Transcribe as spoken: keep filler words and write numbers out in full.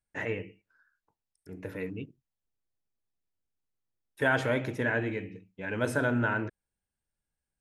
تحية. انت فاهمني؟ في عشوائيات كتير عادي جدا، يعني مثلا عند